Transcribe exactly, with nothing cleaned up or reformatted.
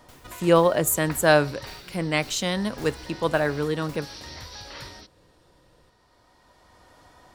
feel a sense of connection with people that I really don't give